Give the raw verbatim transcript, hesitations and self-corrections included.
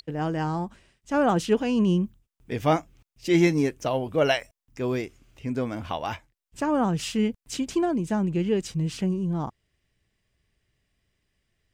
聊聊。嘉伟老师，欢迎您。北方，谢谢你找我过来，各位听众们好啊。嘉伟老师，其实听到你这样的一个热情的声音哦，